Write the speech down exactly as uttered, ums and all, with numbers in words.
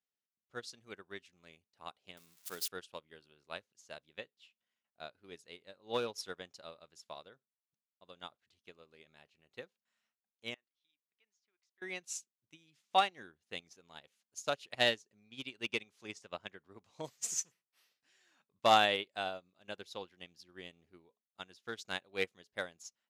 person who had originally taught him for his first twelve years of his life, Savyevich, uh, who is a, a loyal servant of, of his father, although not particularly imaginative. And he begins to experience the finer things in life, such as immediately getting fleeced of a hundred rubles by um, another soldier named Zurin, who on his first night away from his parents